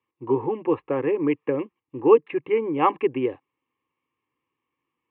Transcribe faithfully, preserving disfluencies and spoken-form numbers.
ᱜᱩᱦᱩᱢ ᱵᱚᱥᱛᱟ ᱨᱮ ᱢᱤᱫᱴᱟᱝ ᱜᱚᱡ ᱪᱩᱴᱭᱟᱹᱧ ᱧᱟᱢ ᱠᱮᱫᱮᱭᱟ᱾